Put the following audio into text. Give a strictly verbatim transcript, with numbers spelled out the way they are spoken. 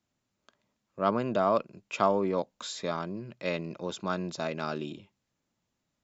Raman Daud Chao Yoke San and Osman Zailani